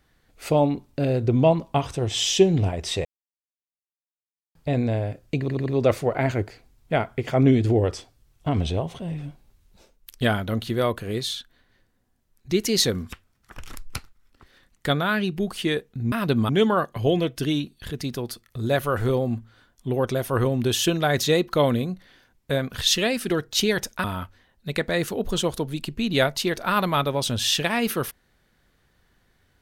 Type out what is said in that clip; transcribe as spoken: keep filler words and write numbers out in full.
van uh, de man achter Sunlight Set. En uh, ik wil, wil daarvoor eigenlijk, ja, ik ga nu het woord aan mezelf geven. Ja, dankjewel Chris. Dit is hem. Canarieboekje na de maan. Nummer honderd drie, getiteld Leverhulme, Lord Leverhulme, de Sunlight Zeepkoning. Um, geschreven door Tjeerd Adema. En ik heb even opgezocht op Wikipedia. Tjeerd Adema, dat was een schrijver